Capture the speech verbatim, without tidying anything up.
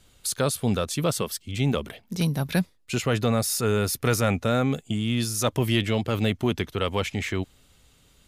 z Fundacji Wasowskich. Dzień dobry. Dzień dobry. Przyszłaś do nas z prezentem i z zapowiedzią pewnej płyty, która właśnie się